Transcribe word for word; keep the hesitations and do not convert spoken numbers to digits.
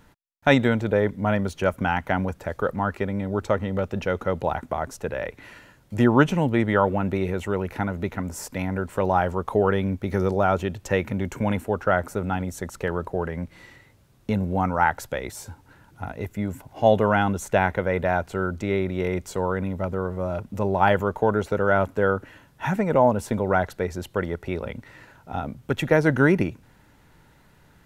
How you doing today? My name is Jeff Mack. I'm with TechRep Marketing, and we're talking about the Joco Black Box today. The original B B R one B has really kind of become the standard for live recording because it allows you to take and do twenty-four tracks of ninety-six K recording in one rack space. Uh, if you've hauled around a stack of A D A Ts or D eighty-eights or any of other of uh, the live recorders that are out there, having it all in a single rack space is pretty appealing. Um, but you guys are greedy.